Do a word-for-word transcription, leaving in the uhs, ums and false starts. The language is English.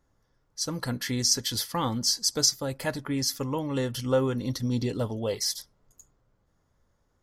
Some countries, such as France, specify categories for long-lived low and intermediate level waste.